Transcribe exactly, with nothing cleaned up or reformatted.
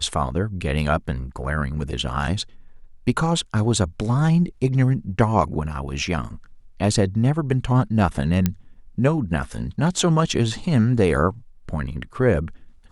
his father, getting up and glaring with his eyes. "Because I was a blind, ignorant dog when I was young, as had never been taught nothing and knowed nothing, not so much as him there," pointing to Crib,